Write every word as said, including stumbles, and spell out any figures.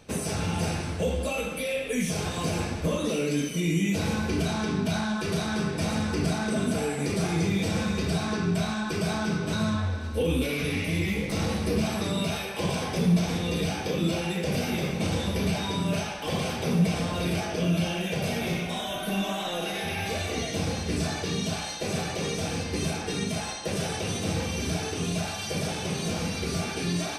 हो करके इशारा हो लड़की ओ लड़की